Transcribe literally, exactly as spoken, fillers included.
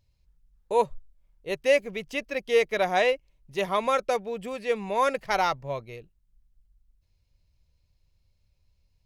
ओह, एतेक विचित्र केक रहै जे हमर तँ बुझू जे मन खराब भऽ गेल।